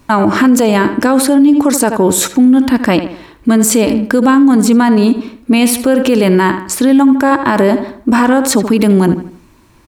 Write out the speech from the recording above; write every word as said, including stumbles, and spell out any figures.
हानजाया गावसोरनि खरसाखौ सुफुंनो थाखाय मोनसे गोबां अनजिमानि मेचफोर गेलेना श्रीलंका आरो भारत सौफैदोंमोन।